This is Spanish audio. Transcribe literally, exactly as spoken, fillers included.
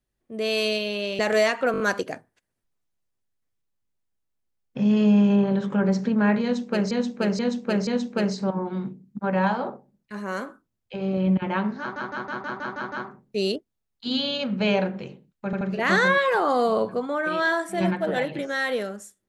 de la rueda cromática. Eh, los colores primarios, pues, ellos, pues, ellos, pues, ellos, pues son morado, Ajá, eh, naranja sí. y verde. por- Porque pues son Claro, ¿cómo no de, van a de ser la los colores naturaleza. primarios?